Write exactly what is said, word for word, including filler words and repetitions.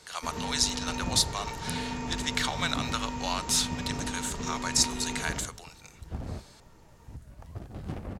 Grammert-Neusiedl an der Ostbahn wird wie kaum ein anderer Ort mit dem Begriff Arbeitslosigkeit verbunden.